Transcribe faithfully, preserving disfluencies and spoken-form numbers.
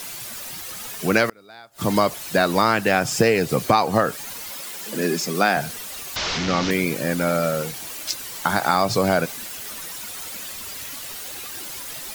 whenever the laugh come up, that line that I say is about her. And it's a laugh. You know what I mean? And uh, I, I also had a